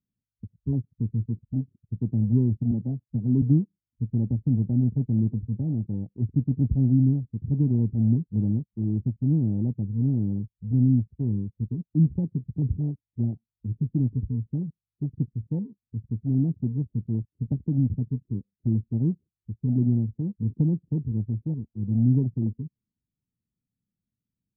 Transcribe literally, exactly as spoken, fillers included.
Je pense que ça s'explique, peut-être un biais aussi de ma part, par les deux, parce que la personne ne veut pas montrer qu'elle ne comprend pas. Donc, euh, est-ce que tu comprends oui, non? C'est très dur de répondre non, évidemment. Et effectivement, euh, là, tu as vraiment euh, bien illustré euh, ce que une fois que tu comprends qu'il y a un souci d'incompréhension, qu'est-ce que tu fais? Parce que finalement, c'est dire que c'est partir d'une pratique qui est historique, qui semble bien marcher, mais comment tu fais pour réfléchir à de nouvelles solutions?